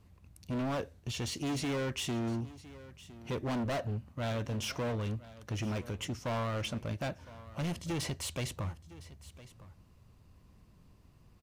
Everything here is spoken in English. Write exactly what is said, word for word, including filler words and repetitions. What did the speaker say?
you know what, it's just easier to hit one button rather than scrolling because you might go too far or something like that. All you have to do is hit the space bar.